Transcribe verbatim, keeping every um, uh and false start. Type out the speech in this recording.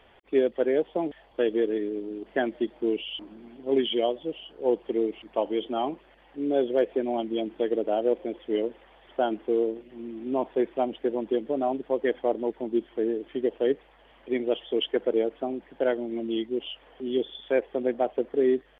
que apareçam. Vai haver cânticos religiosos, outros talvez não, mas vai ser num ambiente agradável, penso eu. Portanto, não sei se vamos ter bom tempo ou não, de qualquer forma o convite fica feito. Pedimos às pessoas que apareçam, que tragam amigos e o sucesso também passa por aí.